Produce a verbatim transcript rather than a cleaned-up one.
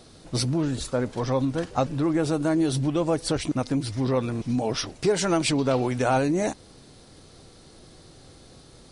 zburzyć stary porządek, a drugie zadanie zbudować coś na tym zburzonym morzu. Pierwsze nam się udało idealnie,